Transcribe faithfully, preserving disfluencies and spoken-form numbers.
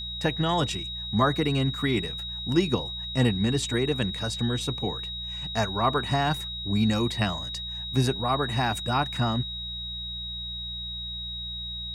technology, marketing and creative, legal, and administrative and customer support. At Robert Half, we know talent. Visit robert half dot com.